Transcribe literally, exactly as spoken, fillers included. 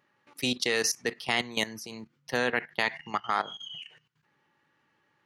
Features the canyons in Thirukak Mahal.